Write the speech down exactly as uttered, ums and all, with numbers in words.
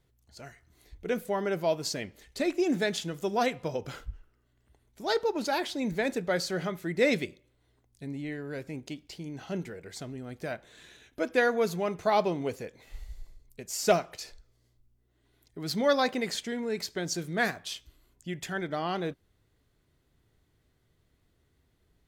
Sorry. But informative all the same. Take the invention of the light bulb. The light bulb was actually invented by Sir Humphrey Davy in the year, I think, eighteen hundred or something like that. But there was one problem with it. It sucked. It was more like an extremely expensive match. You'd turn it on, it